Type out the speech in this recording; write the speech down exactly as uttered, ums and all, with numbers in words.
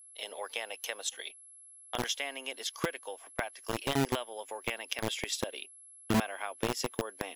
in organic chemistry. Understanding it is critical for practically any level of organic chemistry study, no matter how basic or advanced.